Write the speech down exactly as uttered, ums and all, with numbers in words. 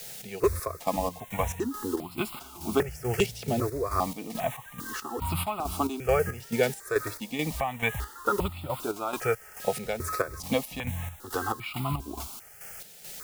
die Rückfahrkamera gucken, was hinten los ist. Und wenn ich so richtig meine Ruhe haben will und einfach die Schnauze voll habe von den Leuten, die ich die ganze Zeit durch die Gegend fahren will, dann drücke ich auf der Seite auf ein ganz kleines Knöpfchen und dann habe ich schon meine Ruhe.